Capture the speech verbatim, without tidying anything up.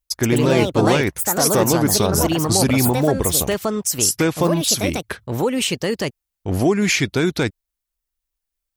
Калина пылает, становится зримым образом. Стефан Цвейг. Волю считают Волю считают